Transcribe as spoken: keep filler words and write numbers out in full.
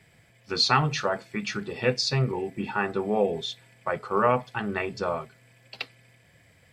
The soundtrack featured the hit single "Behind the Walls" by Kurupt and Nate Dogg.